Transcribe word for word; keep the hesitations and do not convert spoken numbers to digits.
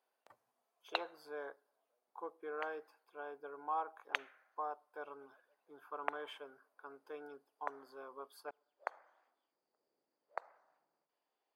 Check the copyright trademark and pattern information contained on the website.